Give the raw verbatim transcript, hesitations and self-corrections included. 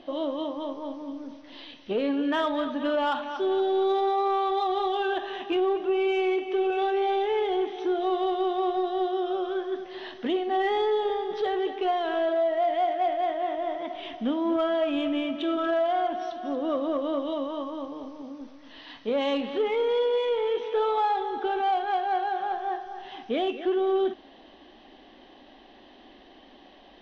Când auzi glasul iubitului Iisus, prin încercare nu ai niciun răspuns. Există o ancoră, e cruce.